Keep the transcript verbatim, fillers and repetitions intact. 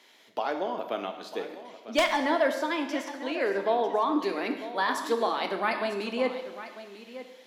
By law, if I'm not mistaken. Yet another scientist cleared of all wrongdoing. Last July, the right-wing media...